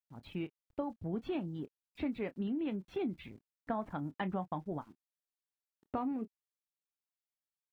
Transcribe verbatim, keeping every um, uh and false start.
小区都不建议，甚至明令禁止高层安装防护网。保姆